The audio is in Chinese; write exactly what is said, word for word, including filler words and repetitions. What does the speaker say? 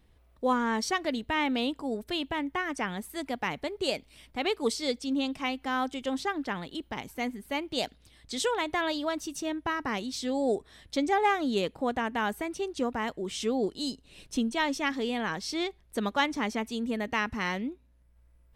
哇，上个礼拜美股费半大涨了四个百分点，台北股市今天开高，最终上涨了一百三十三点，指数来到了一万七千八百一十五，成交量也扩大到三千九百五十五亿。请教一下何燕老师，怎么观察一下今天的大盘？